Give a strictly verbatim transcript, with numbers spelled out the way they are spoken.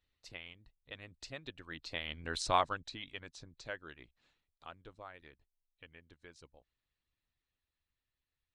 retained and intended to retain their sovereignty in its integrity, undivided and indivisible.